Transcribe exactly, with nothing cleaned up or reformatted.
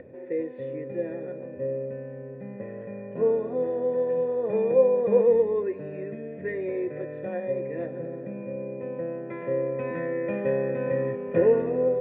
face you down. Oh, you paper tiger.